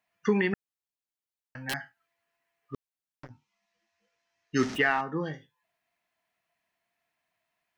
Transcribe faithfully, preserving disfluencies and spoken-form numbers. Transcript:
พรุ่งนี้ไม่นะหยุดยาวด้วย